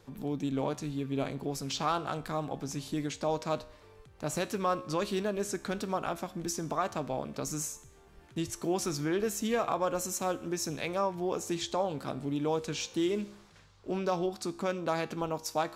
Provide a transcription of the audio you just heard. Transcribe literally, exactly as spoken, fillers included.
wo die Leute hier wieder in großen Scharen ankamen, ob es sich hier gestaut hat. Das hätte man, solche Hindernisse könnte man einfach ein bisschen breiter bauen. Das ist nichts Großes Wildes hier, aber das ist halt ein bisschen enger, wo es sich stauen kann, wo die Leute stehen, um da hoch zu können. Da hätte man noch zwei